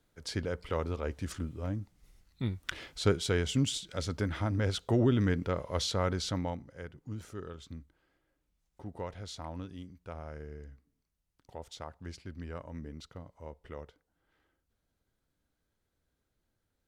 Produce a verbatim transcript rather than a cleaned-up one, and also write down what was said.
til at plottet rigtig flyder, ikke? Mm. Så, så jeg synes, altså den har en masse gode elementer, og så er det som om, at udførelsen kunne godt have savnet en, der øh, groft sagt vidste lidt mere om mennesker og plot.